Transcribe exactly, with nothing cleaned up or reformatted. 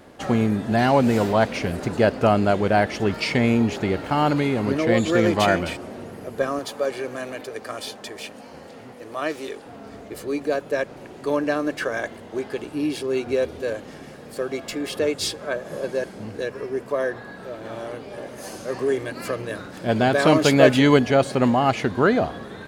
between now and the election to get done that would actually change the economy and would you know change really the environment? Change? A balanced budget amendment to the Constitution. In my view, if we got that going down the track, we could easily get the thirty-two states uh, that that required uh, agreement from them. And that's something budget. that you and Justin Amash agree on.